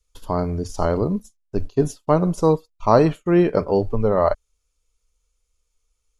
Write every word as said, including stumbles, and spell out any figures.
finally silenced, the kids find themselves tie-free and open their eyes.